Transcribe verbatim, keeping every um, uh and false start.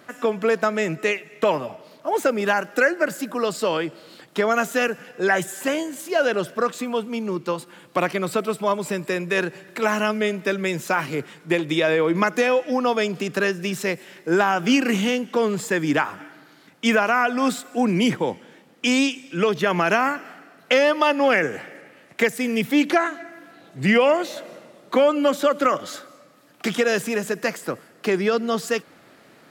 completamente todo. Vamos a mirar tres versículos hoy que van a ser la esencia de los próximos minutos para que nosotros podamos entender claramente el mensaje del día de hoy. Mateo uno veintitrés dice: la virgen concebirá y dará a luz un hijo y lo llamará Emmanuel, que significa Dios con nosotros. ¿Qué quiere decir ese texto? Que Dios no se